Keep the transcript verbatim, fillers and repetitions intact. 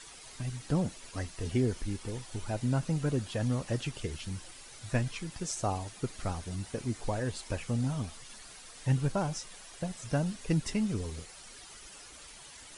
I don't like to hear people who have nothing but a general education venture to solve the problems that require special knowledge, and with us, that's done continually.